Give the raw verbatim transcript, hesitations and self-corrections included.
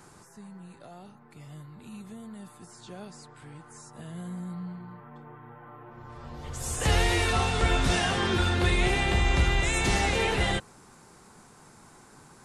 See me again, even if it's just pretend. Say you'll remember me.